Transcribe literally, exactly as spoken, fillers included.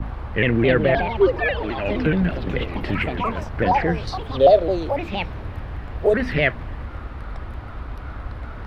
And we are back with Alton. Welcome back to Journey's Adventures. What is happening? What is happening?